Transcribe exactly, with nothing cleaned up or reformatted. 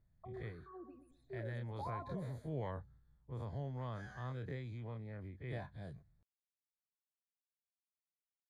Okay. And then was like two for four with a home run on the day he won the M V P. Yeah.